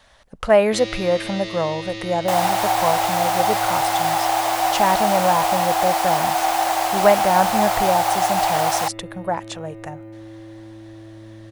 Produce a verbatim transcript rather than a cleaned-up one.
The players appeared from the grove at the other end of the court in their vivid costumes, chatting and laughing with their friends, who went down from the piazzas and terraces to congratulate them.